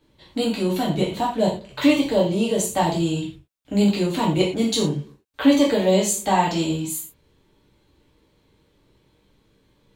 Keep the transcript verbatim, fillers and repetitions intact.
nghiên cứu phản biện pháp luật Critical Legal Study, nghiên cứu phản biện nhân chủng Critical Race Studies.